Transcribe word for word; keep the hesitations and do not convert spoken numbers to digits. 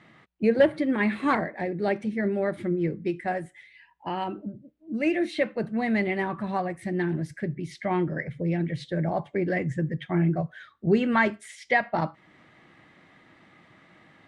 you lifted my heart. I would like to hear more from you, because um, leadership with women in Alcoholics Anonymous could be stronger if we understood all three legs of the triangle. We might step up